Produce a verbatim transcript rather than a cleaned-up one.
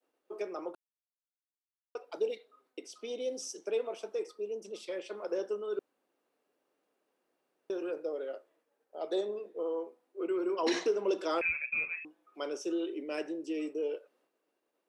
നമുക്ക് അതൊരു എക്സ്പീരിയൻസ്, ഇത്രയും വർഷത്തെ എക്സ്പീരിയൻസിന് ശേഷം അദ്ദേഹത്തിൽ നിന്ന് ഒരു എന്താ പറയാ, അദ്ദേഹം ഒരു ഒരു ഔട്ട് നമ്മൾ കാണും, മനസ്സിൽ ഇമാജിൻ ചെയ്ത്